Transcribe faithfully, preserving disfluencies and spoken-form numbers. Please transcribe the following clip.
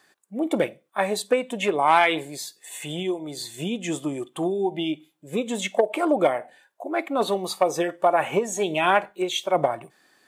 Muito bem, a respeito de lives, filmes, vídeos do YouTube, vídeos de qualquer lugar, como é que nós vamos fazer para resenhar este trabalho?